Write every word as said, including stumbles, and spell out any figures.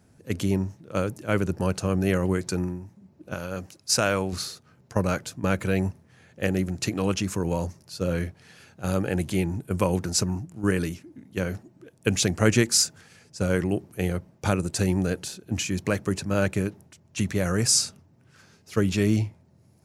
Again, uh, over the, my time there, I worked in uh, sales, product, marketing, and even technology for a while. So, um, and again, involved in some really, you know, interesting projects. So, you know, part of the team that introduced BlackBerry to market, G P R S, three G,